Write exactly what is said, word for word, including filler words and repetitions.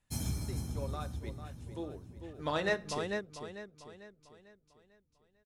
Your life to be full. Mine empty. Mine empty. Mine empty. Mine empty.